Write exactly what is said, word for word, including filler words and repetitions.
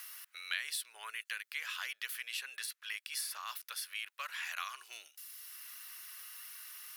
میں اس مانیٹر کے high definition display کی صاف تصویر پر حیران ہوں۔